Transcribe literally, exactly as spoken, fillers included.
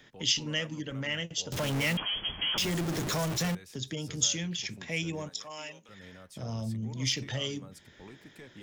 It should enable you to manage the financial associated with the content that's being consumed. It should pay you on time. Um, you should pay